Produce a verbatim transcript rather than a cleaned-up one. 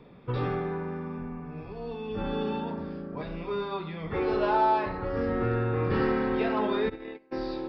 Ooh, when will you realize yellow is